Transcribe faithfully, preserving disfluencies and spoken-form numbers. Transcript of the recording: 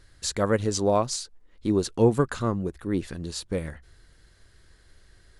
discovered his loss, he was overcome with grief and despair.